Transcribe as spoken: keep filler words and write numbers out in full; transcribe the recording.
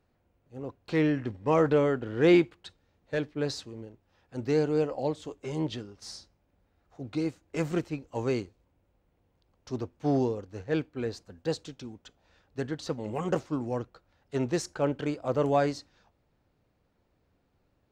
you know, killed, murdered, raped, helpless women, and there were also angels who gave everything away to the poor, the helpless, the destitute. They did some wonderful work in this country. Otherwise,